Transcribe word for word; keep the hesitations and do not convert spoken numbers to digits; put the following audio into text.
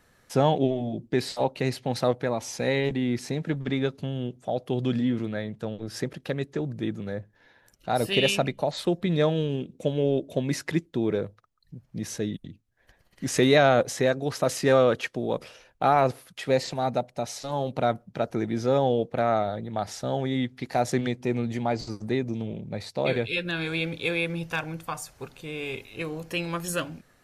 São o pessoal que é responsável pela série sempre briga com, com o autor do livro, né? Então sempre quer meter o dedo, né? Cara, eu queria saber Sim. qual a sua opinião como, como escritora nisso aí. E você ia, você ia gostar se, ia, tipo, ah, tivesse uma adaptação pra, pra televisão ou pra animação e ficasse metendo demais os dedos no- na Eu, história? eu- não, eu ia, me- eu ia me irritar muito fácil, porque eu tenho uma visão.